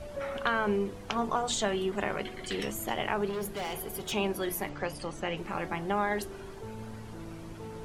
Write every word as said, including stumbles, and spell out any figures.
Um, I'll, I'll show you what I would do to set it. I would use this. It's a translucent crystal setting powder by NARS.